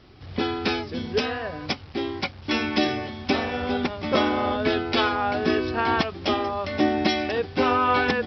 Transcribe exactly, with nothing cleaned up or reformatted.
Party, party, party,